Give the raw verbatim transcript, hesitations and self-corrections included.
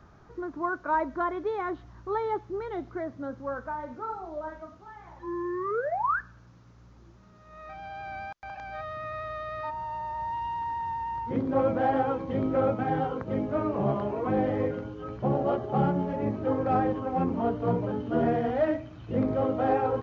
Christmas work, I've got a dash. Last minute Christmas work, I go like a flash. Jingle bells, jingle bells, jingle all the way. Oh, what fun it is to ride in a one-horse open sleigh. Jingle bells.